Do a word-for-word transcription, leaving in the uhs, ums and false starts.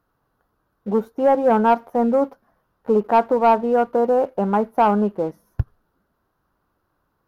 Guztiari onartzen dut, klikatu badiot ere emaitza onik ez.